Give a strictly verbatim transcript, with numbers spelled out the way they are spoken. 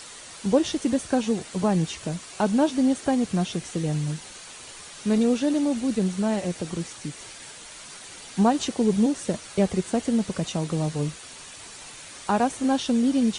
Больше тебе скажу, Ванечка, однажды не станет нашей вселенной. Но неужели мы будем, зная это, грустить? Мальчик улыбнулся и отрицательно покачал головой. А раз в нашем мире ничего